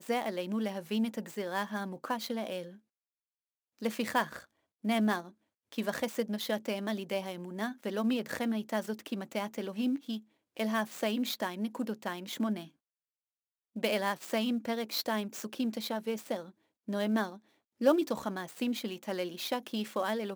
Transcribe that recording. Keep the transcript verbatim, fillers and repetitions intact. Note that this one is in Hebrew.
זה עלינו להבין את הגזירה העמוקה של האל. לפיכך, נאמר, כי בחסד נושעתם על ידי האמונה, ולא מידכם הייתה זאת כי מטעת אלוהים היא, אל האפסאים שתיים שמונה. באל האפסאים פרק שתיים פסוקים תשע ועשר, נאמר, לא מתוך המעשים של התהלל אישה כי יפועל אלוהים